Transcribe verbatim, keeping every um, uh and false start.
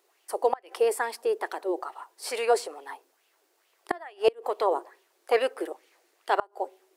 そこまで計算していたかどうかは知る由もない。ただ言えることは、手袋、タバコ、